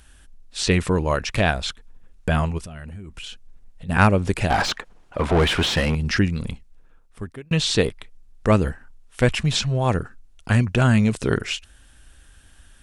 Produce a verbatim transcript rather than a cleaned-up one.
save for a large cask, bound with iron hoops. And out of the cask a voice was saying entreatingly, "For goodness sake, brother, fetch me some water. I am dying of thirst."